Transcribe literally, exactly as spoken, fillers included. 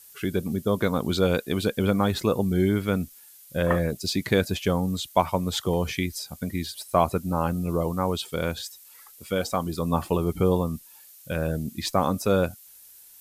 didn't we, Doug? And it was a it was a, it was a nice little move, and uh, to see Curtis Jones back on the score sheet. I think he's started nine in a row now as first. The first time he's done that for Liverpool, and um, he's starting to